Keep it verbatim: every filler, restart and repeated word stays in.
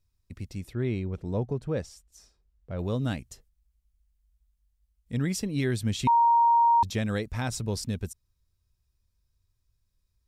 E P T three with Local Twists by Will Knight. In recent years, machines generate passable snippets